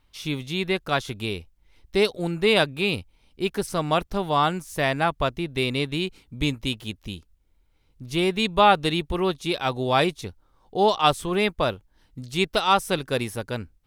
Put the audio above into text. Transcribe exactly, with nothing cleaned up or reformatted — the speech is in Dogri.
शिवजी दे कश गे ते उं'दे अग्गें इक समर्थवान सैनापति देने दी विनती कीती, जेह्‌दी ब्हादरी भरोची अगुआई च ओह् असुरें पर जित्त हासल करी सकन।